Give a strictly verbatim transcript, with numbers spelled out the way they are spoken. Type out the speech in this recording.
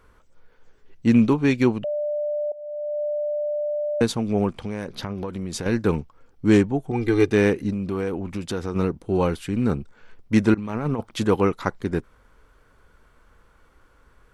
인도 외교부도 성공을 통해 장거리 미사일 등 외부 공격에 대해 인도의 우주 자산을 보호할 수 있는 믿을 만한 억지력을 갖게 됐다.